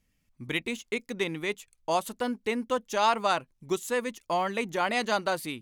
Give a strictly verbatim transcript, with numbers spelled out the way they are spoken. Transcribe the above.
British ਇੱਕ ਦਿਨ ਵਿੱਚ ਔਸਤਨ ਤਿੰਨ ਤੋਂ ਚਾਰ ਵਾਰ ਗੁੱਸੇ ਵਿੱਚ ਆਉਣ ਲਈ ਜਾਣਿਆ ਜਾਂਦਾ ਸੀ।